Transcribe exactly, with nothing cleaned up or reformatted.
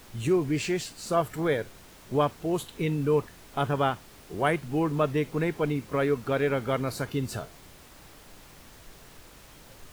यो विशेष software वा post in note अथवा white board मध्ये कुनै पनि प्रयोग गरेर गर्न सकिन्छ।